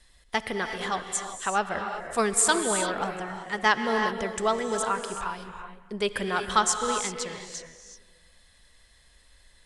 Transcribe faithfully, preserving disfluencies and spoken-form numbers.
That could not be helped, however, for in some way or other, at that moment their dwelling was occupied, and they could not possibly enter it.